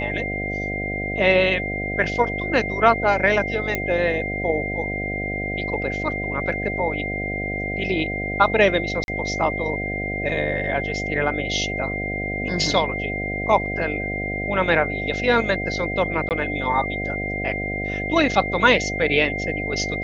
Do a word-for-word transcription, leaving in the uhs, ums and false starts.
Daniele. E per fortuna è durata relativamente poco, dico per fortuna perché poi di lì a breve mi sono spostato eh, a gestire la mescita, mixology, uh-huh. cocktail, una meraviglia, finalmente sono tornato nel mio habitat. Ecco. Tu hai fatto mai esperienze di questo tipo?